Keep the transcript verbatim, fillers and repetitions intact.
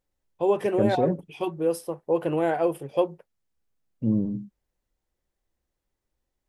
هو كان كان واقع قوي في الحب يا اسطى، هو كان واقع قوي في الحب. سؤال.